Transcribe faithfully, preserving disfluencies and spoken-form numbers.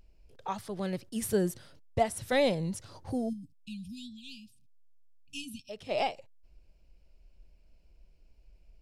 off of one of Issa's best friends who in real life is A K A.